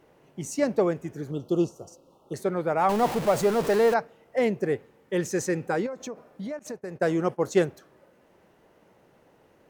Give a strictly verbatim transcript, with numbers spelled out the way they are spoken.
y ciento veintitrés mil turistas. Esto nos dará una ocupación hotelera entre el sesenta y ocho y el setenta y uno por ciento.